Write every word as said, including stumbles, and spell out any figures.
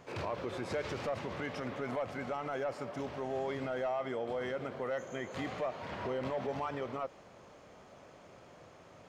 Ako se sjećaš šta smo pričali pre dva, tri dana, ja sam ti upravo ovo i najavio. Ovo je jedna korektna ekipa koja je mnogo manje od nas.